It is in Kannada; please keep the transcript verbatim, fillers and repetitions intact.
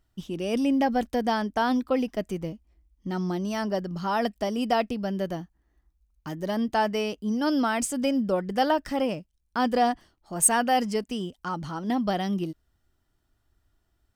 ಹಿರೇರ್ಲಿಂದ ಬರ್ತದ ಅಂತ ಅನ್ಕೊಳಿಕತ್ತಿದೆ, ನಮ್ ಮನ್ಯಾಗ್ ಅದ್ ಭಾಳ ತಲಿದಾಟಿ ಬಂದದ. ಅದ್ರಂತಾದೇ ಇನ್ನೊಂದ್ ಮಾಡ್ಸದೇನ್ ದೊಡ್ದಲ್ಲಾ ಖರೇ ಆದ್ರ ಹೊಸಾದರ್ ಜೊತಿ ಆ ಭಾವನಾ ಬರಂಗಿಲ್.